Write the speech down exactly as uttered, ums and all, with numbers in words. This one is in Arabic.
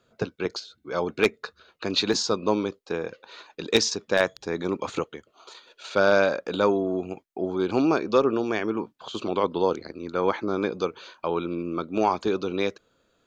البريكس او البريك، كانش لسه انضمت الاس بتاعت جنوب افريقيا. فلو وهم يقدروا ان هم يعملوا بخصوص موضوع الدولار، يعني لو احنا نقدر او المجموعه تقدر ان هي